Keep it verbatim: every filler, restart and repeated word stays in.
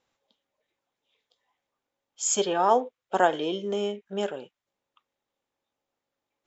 сериал параллельные миры